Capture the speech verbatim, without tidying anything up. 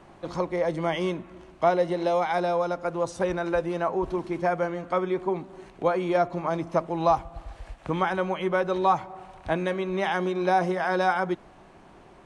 الخلق أجمعين. قال جل وعلا: ولقد وصينا الذين أوتوا الكتاب من قبلكم وإياكم أن اتقوا الله. ثم اعلموا عباد الله أن من نعم الله على عبده